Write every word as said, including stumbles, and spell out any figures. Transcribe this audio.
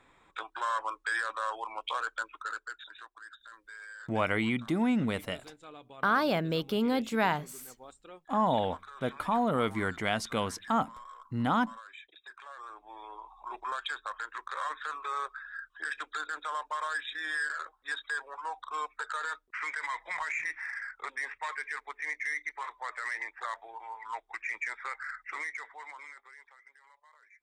întâmpla în perioada următoare, pentru că, repet, sunt jocuri extrem de... What are you doing with it? I am making a dress. Oh, the collar of your dress goes up, not... Este clar lucrul acesta, pentru că altfel, eu știu, prezența la baraj este un loc pe care suntem acum și din spate, cel puțin, nicio echipă nu poate amenința locul cinci, însă sub nicio formă nu ne dorim să ajungem la baraj.